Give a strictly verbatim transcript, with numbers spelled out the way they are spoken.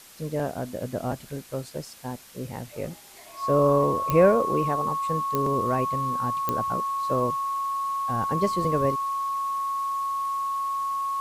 in the, uh, the the article process that we have here. So here we have an option to write an article about. So uh, I'm just using a very